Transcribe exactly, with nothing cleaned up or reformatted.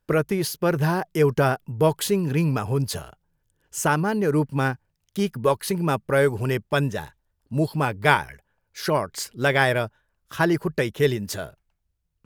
प्रतिस्पर्धा एउटा बक्सिङ रिङमा हुन्छ, सामान्य रूपमा किकबक्सिङमा प्रयोग हुने पन्जा, मुखमा गार्ड, सर्ट्स लगाएर खाली खुट्टै खेलिन्छ।